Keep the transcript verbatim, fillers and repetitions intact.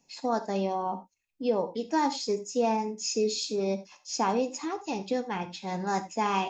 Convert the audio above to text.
错的哟。有一段时间，其实小运差点就买成了在